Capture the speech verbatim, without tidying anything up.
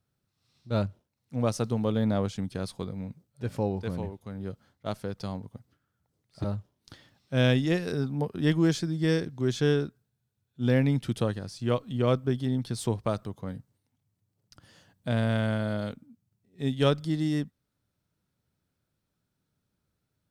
بله اون وسط دنبال این نباشیم که از خودمون دفاع بکنیم, دفاع بکنیم یا رفع اتهام بکنیم. یه یه گویش دیگه گویش learning to talk هست، یا یاد بگیریم که صحبت بکنیم. یادگیری